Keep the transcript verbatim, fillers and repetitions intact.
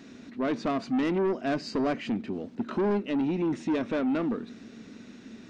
Wrightsoft's Manual S selection tool, the cooling and heating C F M numbers,